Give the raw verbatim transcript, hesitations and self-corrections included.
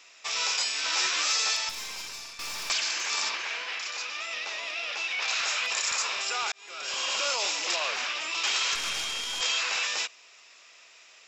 Shotgun. Middle slug.